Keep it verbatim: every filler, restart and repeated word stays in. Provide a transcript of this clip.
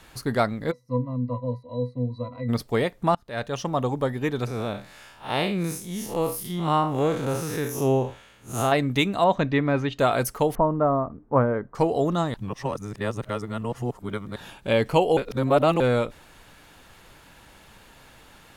ausgegangen ist, sondern daraus auch so sein eigenes Projekt macht. Er hat ja schon mal darüber geredet, dass er ein eigenes E-Sport-Team haben wollte. Das ist so sein Ding auch, indem er sich da als Co-Founder, äh, Co-Owner, ja, noch schon, also der sagt sogar noch hoch, äh, Co-Owner, äh,